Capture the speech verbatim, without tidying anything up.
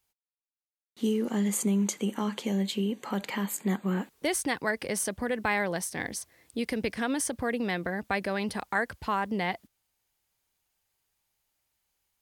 You are listening to the Archaeology Podcast Network. This network is supported by our listeners. You can become a supporting member by going to arc pod dot net.